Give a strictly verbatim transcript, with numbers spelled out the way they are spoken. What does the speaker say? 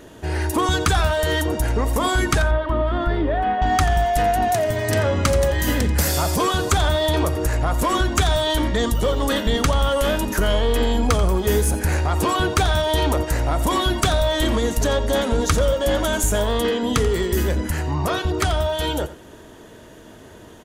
Full time, full time, oh yeah. A full time, a full time, them done with the war and crime, oh yes. A full time, a full time, it's just gonna show them a sign, yeah. Mankind.